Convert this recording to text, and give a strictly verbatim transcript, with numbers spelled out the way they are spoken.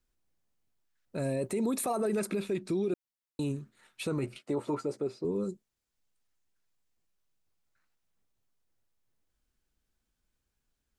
É, tem muito falado ali nas prefeituras, tem- justamente, tem o fluxo das pessoas.